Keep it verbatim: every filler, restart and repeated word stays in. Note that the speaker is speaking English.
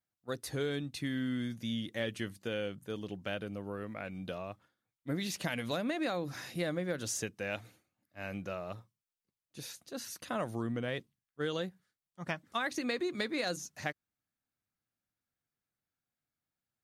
return to the edge of the, the little bed in the room and uh, maybe just kind of like, maybe I'll, yeah, maybe I'll just sit there and uh, just just kind of ruminate, really. Okay. Oh, actually, maybe maybe as Hex